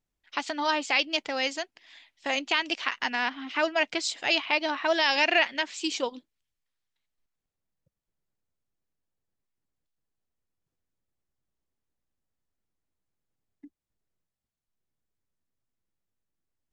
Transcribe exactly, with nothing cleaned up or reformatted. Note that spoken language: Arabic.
حاسه ان هو هيساعدني اتوازن. فانتي عندك حق، انا هحاول مركزش في اي حاجه وهحاول اغرق نفسي شغل.